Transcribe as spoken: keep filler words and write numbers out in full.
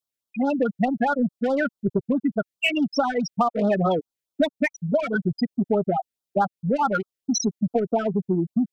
And their ten-pound sprayer with the purchase of any size copperhead hose. Just text WATER to sixty-four thousand. That's WATER to sixty-four thousand for your two